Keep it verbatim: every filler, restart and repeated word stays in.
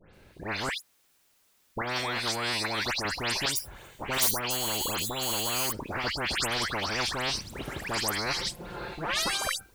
Ways and ways, I want to get their attention. Then I'll blow in a, blow in a loud, high-pitched call we call a hailstorm. Sounds like this.